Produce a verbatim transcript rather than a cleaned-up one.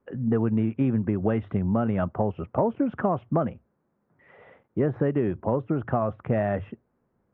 they wouldn't even be wasting money on posters. Posters cost money. Yes, they do. Posters cost cash.